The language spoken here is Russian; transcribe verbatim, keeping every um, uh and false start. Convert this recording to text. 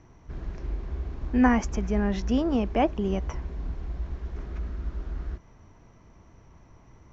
настя день рождения пять лет